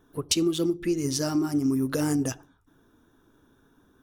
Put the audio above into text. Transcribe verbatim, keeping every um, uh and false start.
ku ttiimu z'omupiira ez'amaanyi mu Uganda.